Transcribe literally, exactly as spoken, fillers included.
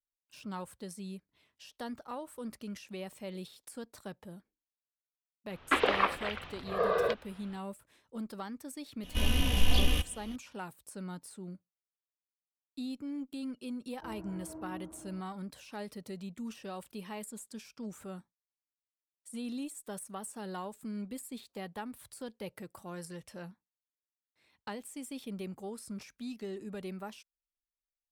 schnaufte sie, stand auf und ging schwerfällig zur Treppe. Baxter folgte ihr die Treppe hinauf und wandte sich mit hängendem Kopf seinem Schlafzimmer zu. Eden ging in ihr eigenes Badezimmer und schaltete die Dusche auf die heißeste Stufe. Sie ließ das Wasser laufen, bis sich der Dampf zur Decke kräuselte. Als sie sich in dem großen Spiegel über dem Wasch